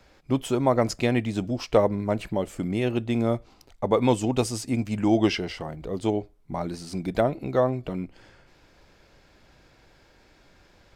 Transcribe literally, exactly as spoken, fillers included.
Nutze immer ganz gerne diese Buchstaben, manchmal für mehrere Dinge, aber immer so, dass es irgendwie logisch erscheint. Also mal ist es ein Gedankengang, dann